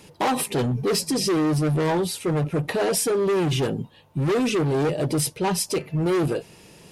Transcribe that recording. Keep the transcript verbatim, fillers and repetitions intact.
Often, this disease evolves from a precursor lesion, usually a dysplastic nevus.